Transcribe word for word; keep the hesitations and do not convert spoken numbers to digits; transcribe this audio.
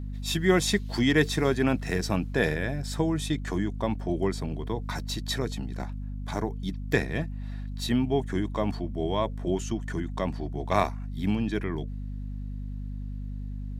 십이월 십구일에 치러지는 대선 때 서울시 교육감 보궐선거도 같이 치러집니다. 바로 이때 진보 교육감 후보와 보수 교육감 후보가 이 문제를 놓고